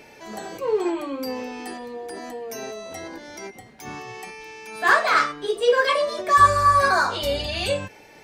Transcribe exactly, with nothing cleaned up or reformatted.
そうだ、いちご狩りに行こう。えー